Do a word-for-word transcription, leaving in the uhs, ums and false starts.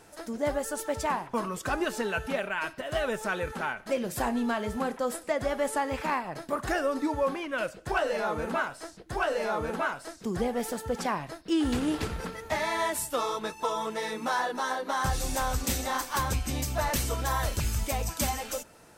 Tú debes sospechar. Por los cambios en la tierra te debes alertar. De los animales muertos te debes alejar. Porque donde hubo minas puede haber más, puede haber más. Tú debes sospechar. Y... esto me pone mal, mal, mal. Una mina antipersonal que quiere...